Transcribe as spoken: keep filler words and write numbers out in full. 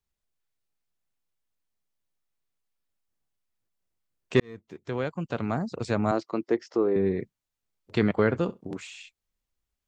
Que te, te voy a contar más, o sea, más contexto de que me acuerdo. Ush.